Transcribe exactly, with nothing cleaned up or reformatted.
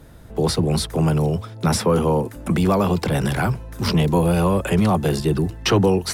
spôsobom spomenul na svojho bývalého trénera, už nebohého Emila Bezdedu, čo bol